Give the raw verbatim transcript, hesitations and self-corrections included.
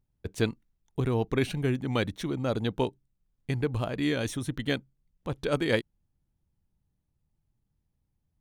അച്ഛൻ ഒരു ഓപ്പറേഷൻ കഴിഞ്ഞ് മരിച്ചുവെന്നറിഞ്ഞപ്പോ എന്റെ ഭാര്യയെ ആശ്വസിപ്പിക്കാൻ പറ്റാതെയായി.